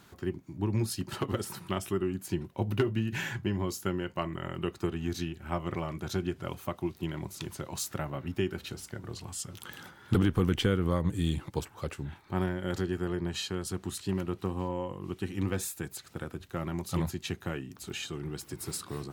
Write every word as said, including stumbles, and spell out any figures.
který budu musí provést v následujícím období. Mým hostem je pan doktor Jiří Havrlant, ředitel Fakultní nemocnice Ostrava. Vítejte v Českém rozhlase. Dobrý podvečer vám i posluchačům. Pane řediteli, než se pustíme do toho, do těch investic, které teďka nemocnici ano. čekají, což jsou investice skoro za